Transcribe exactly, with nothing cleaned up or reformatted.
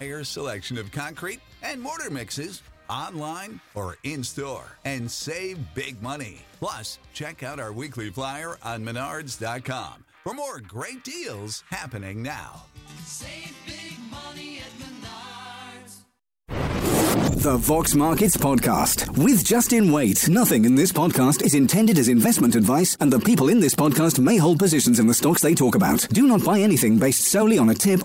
entire selection of concrete and mortar mixes online or in-store and save big money. Plus, check out our weekly flyer on Menards dot com for more great deals happening now. Save big money at Menards. The Vox Markets Podcast with Justin Waite. Nothing in this podcast is intended as investment advice, and the people in this podcast may hold positions in the stocks they talk about. Do not buy anything based solely on a tip